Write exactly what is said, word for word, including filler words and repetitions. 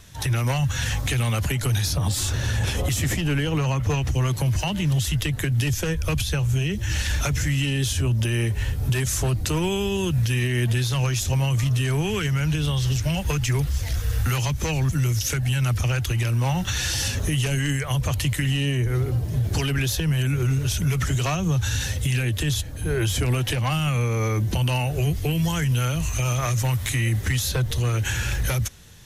Finalement, qu'elle en a pris connaissance. Il suffit de lire le rapport pour le comprendre. Ils n'ont cité que des faits observés, appuyés sur des, des photos, des, des enregistrements vidéo et même des enregistrements audio. Le rapport le fait bien apparaître également. Il y a eu en particulier, pour les blessés, mais le, le plus grave, il a été sur le terrain pendant au, au moins une heure avant qu'il puisse être